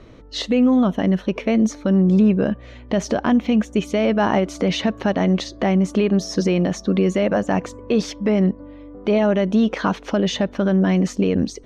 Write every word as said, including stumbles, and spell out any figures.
Schwingung, auf eine Frequenz von Liebe, dass du anfängst, dich selber als der Schöpfer dein, deines Lebens zu sehen, dass du dir selber sagst, ich bin der oder die kraftvolle Schöpferin meines Lebens.